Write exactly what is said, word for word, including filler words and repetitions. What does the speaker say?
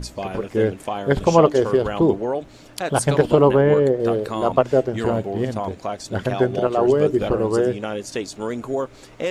Porque es como lo que decías tú, la gente solo ve eh, la parte de atención al cliente, la gente entra a la web y solo ve